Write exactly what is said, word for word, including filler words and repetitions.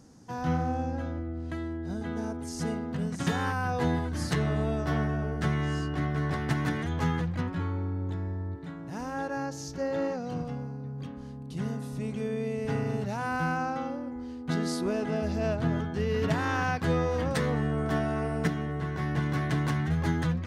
I'm not the same as I once was. How'd I stay up? Can't figure it out. Just where the hell did I go?